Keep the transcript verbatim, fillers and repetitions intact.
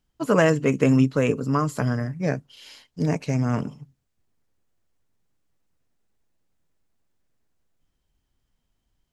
was the last big thing we played was Monster Hunter. Yeah, and that came out.